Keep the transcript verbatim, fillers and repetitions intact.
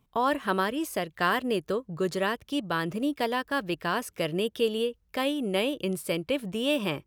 और हमारी सरकार ने तो गुजरात की बांधनी कला का विकास करने के लिए कई नए इन्सेन्टिव दिए हैं।